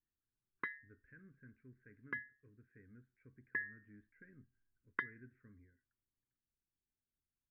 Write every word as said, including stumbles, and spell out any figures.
The Penn Central segment of the famous Tropicana juice train operated from here.